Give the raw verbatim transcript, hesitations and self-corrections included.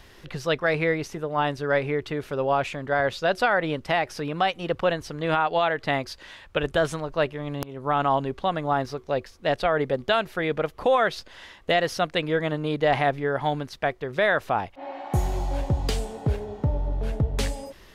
because like right here, you see the lines are right here too for the washer and dryer. So that's already intact. So you might need to put in some new hot water tanks, but it doesn't look like you're going to need to run all new plumbing lines. Look like that's already been done for you. But of course, that is something you're going to need to have your home inspector verify.